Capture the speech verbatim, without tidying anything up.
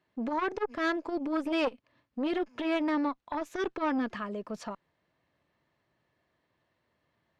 बढ्दो कामको बोझले मेरो प्रेरणामा असर पर्न थालेको छ।